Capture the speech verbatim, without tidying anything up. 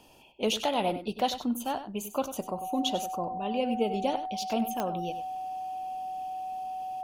Euskararen ikaskuntza bizkortzeko funtsezko baliabide dira eskaintza horiek.